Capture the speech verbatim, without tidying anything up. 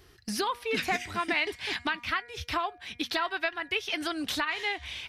So viel Temperament, man kann dich kaum, ich glaube, wenn man dich in so eine kleine